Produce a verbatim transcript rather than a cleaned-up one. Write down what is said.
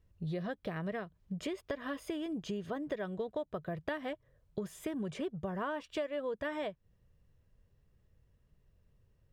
यह कैमरा जिस तरह से इन जीवंत रंगों को पकड़ता है, उससे मुझे बड़ा आश्चर्य होता है।